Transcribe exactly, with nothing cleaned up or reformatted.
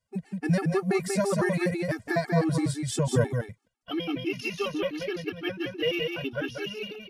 And then what makes celebrating at Fat Rosie's so great? I mean, this is your Mexican Independence Day anniversary.